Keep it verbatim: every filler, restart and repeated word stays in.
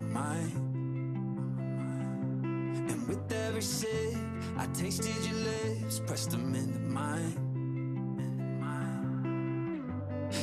mind. And with every sip, I tasted your lips, pressed them into mine.